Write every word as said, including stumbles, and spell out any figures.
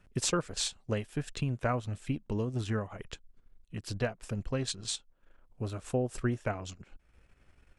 Its surface lay fifteen thousand feet below the zero height. Its depth in places was a full three thousand.